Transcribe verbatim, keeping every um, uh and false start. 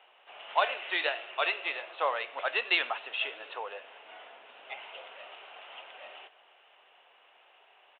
I didn't do that. I didn't do that. Sorry. I didn't leave a massive shit in the toilet.